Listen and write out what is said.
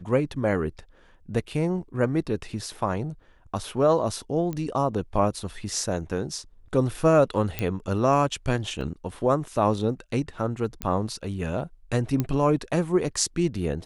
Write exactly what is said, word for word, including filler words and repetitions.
great merit, the king remitted his fine, as well as all the other parts of his sentence, conferred on him a large pension of one thousand eight hundred pounds a year, and employed every expedient